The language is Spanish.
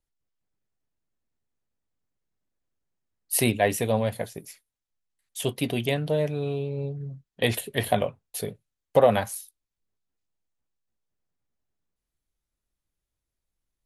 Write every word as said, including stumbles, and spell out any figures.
Sí, la hice como ejercicio. Sustituyendo el, el, el jalón, sí. Pronas.